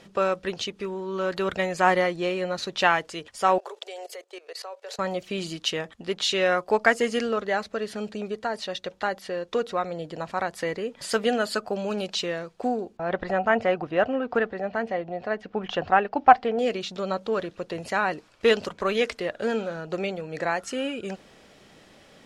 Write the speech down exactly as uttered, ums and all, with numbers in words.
pe principiul de organizare a ei în asociații sau grup de inițiative sau persoane fizice. Deci, cu ocazia Zilelor Diasporei sunt invitați și așteptați toți oamenii din afara țării să vină să comunice cu reprezentanții ai guvernului, cu reprezentanții ai administrației publice centrale, cu partenerii și donatorii potențiali pentru proiecte în domeniul migrației.